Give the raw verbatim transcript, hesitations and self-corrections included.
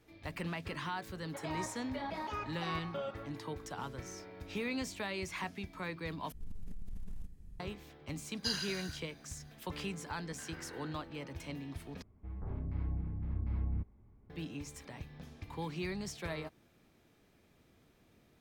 that can make it hard for them to listen, learn and talk to others. Hearing Australia's Happy program offers safe and simple hearing checks for kids under six or not yet attending full time. Be is today. Call Hearing Australia